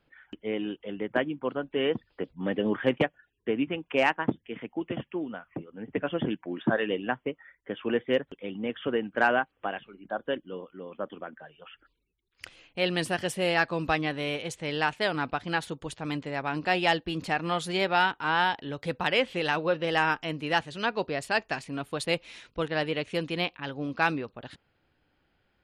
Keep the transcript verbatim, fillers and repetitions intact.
El, el detalle importante es, te meten urgencia, te dicen que hagas, que ejecutes tú una acción. En este caso es el pulsar el enlace, que suele ser el nexo de entrada para solicitarte lo, los datos bancarios. El mensaje se acompaña de este enlace a una página supuestamente de Abanca y al pinchar nos lleva a lo que parece la web de la entidad. Es una copia exacta, si no fuese porque la dirección tiene algún cambio, por ejemplo.